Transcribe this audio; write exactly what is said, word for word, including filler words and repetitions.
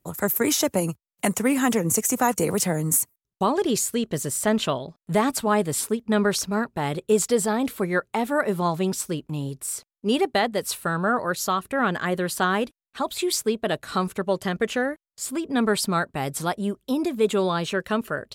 for free shipping and three sixty-five day returns. Quality sleep is essential. That's why the Sleep Number Smart Bed is designed for your ever-evolving sleep needs. Need a bed that's firmer or softer on either side? Helps you sleep at a comfortable temperature? Sleep Number Smart Beds let you individualize your comfort